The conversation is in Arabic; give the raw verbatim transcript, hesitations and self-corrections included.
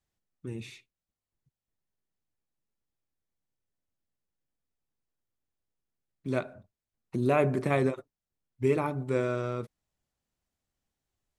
ماشي. لا. اللاعب بتاعي ده بيلعب آه،